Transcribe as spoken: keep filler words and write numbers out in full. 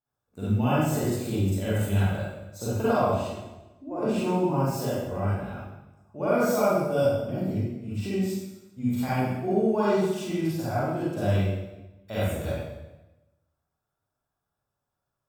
The mindset is key to everything out there. So could I ask you, what is your mindset right now? Whatever side of the menu you choose, you can always choose to have a good day every day.